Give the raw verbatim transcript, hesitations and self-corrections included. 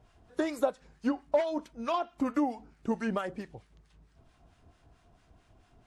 things that you ought not to do to be my people.